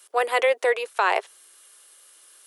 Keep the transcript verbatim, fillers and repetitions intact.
one hundred thirty-five,